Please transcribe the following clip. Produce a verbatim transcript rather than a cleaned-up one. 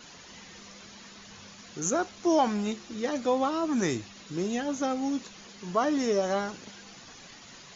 запомни я главный меня зовут валера